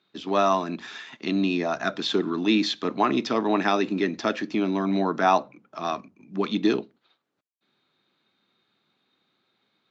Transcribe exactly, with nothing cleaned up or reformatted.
as well and in the uh, episode release. But why don't you tell everyone how they can get in touch with you and learn more about uh, what you do?